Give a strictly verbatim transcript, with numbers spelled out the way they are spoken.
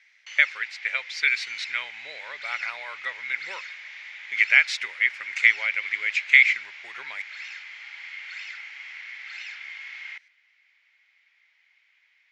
efforts to help citizens know more about how our government works. We get that story from K Y W Education reporter Mike.